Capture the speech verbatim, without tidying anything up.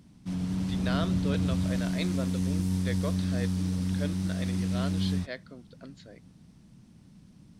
Die Namen deuten auf eine Einwanderung der Gottheiten und könnten eine iranische Herkunft anzeigen.